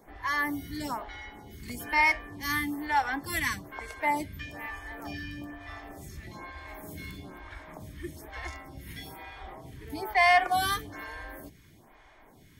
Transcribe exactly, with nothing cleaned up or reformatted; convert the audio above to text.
and love. Respect and love. Ancora. Respect and love. Mi fermo.